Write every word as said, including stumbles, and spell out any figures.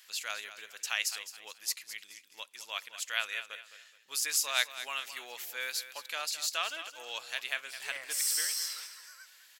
Australia a bit of a taste of what this community is like in Australia. But was this like one of your first podcasts you started, or had you have had a bit of experience?